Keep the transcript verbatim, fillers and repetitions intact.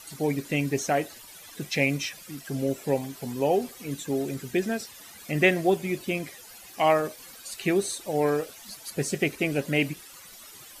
before you think decide to change, to move from, from law into, into business? And then what do you think are skills or specific things that maybe